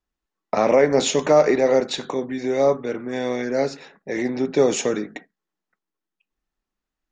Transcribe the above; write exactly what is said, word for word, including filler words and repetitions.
Arrain Azoka iragartzeko bideoa bermeoeraz egin dute osorik.